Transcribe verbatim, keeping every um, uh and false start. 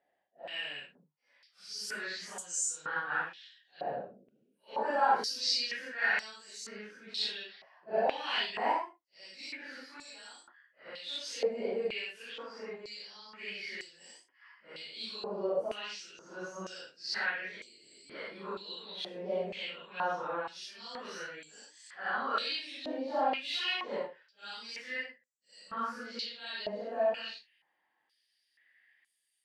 Psikolojik saldırısından o kadar bir sürü şey yapıp ve ayağınızda işte yapıp geçirir. O halde büyük bir tutkuyla çok sevdiği edebiyatı, çok sevdiği halk değişlerini ilkokulu savaş sırasında dışarıdaki ilkokulu okumuşları kendi kendine okuyazma öğrenmiş bir halk ozanıydı. Ama öyle bir yüzden icra etmişler ki rahmetli Mahsun Şerifler'le Şerifler